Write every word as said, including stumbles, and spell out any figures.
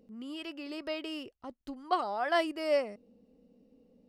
ನೀರಿಗಿಳಿಬೇಡಿ. ಅದ್ ತುಂಬಾ ಆಳ ಇದೆ!